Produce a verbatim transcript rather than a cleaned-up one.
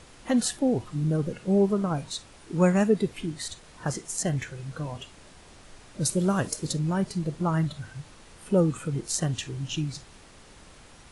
Henceforth we know that all the light, wherever diffused, has its centre in God, as the light that enlightened the blind man flowed from its centre in Jesus.